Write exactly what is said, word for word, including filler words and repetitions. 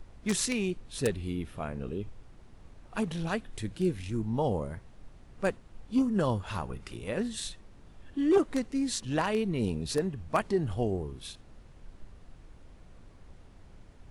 "You see," said he finally, "I'd like to give you more, but you know how it is. Look at these linings and buttonholes."